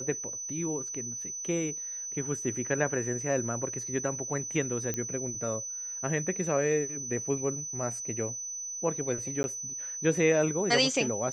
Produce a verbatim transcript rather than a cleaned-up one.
deportivos, que no sé qué, que justifican la presencia del man, porque es que yo tampoco entiendo, o sea, yo he preguntado a gente que sabe de fútbol más que yo, porque pues si yo, yo sé algo, Me digamos que dicen, lo